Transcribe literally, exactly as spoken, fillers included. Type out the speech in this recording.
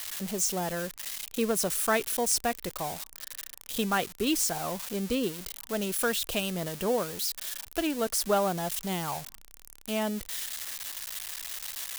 in his letter, he was a frightful spectacle. He might be so, indeed, when he first came in doors, but he looks well enough now. And